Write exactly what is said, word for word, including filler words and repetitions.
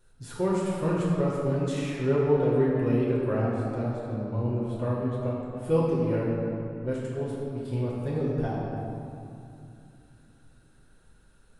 The scorched furnace breath winds shriveled every blade of grass, dust, and the moan of starving skunk filled the air. Vegetables became a thing of the past.